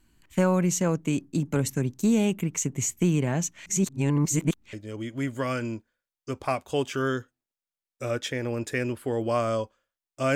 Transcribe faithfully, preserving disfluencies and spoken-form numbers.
θεώρησε ότι η προϊστορική έκρηξη της θύρας... You know, we, we've run the pop culture uh, channel in tandem for a while.